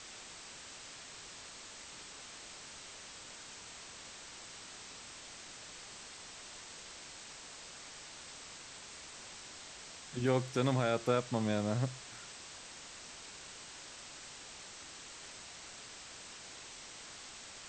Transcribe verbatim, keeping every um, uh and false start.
Yok canım, hayatta yapmam yani.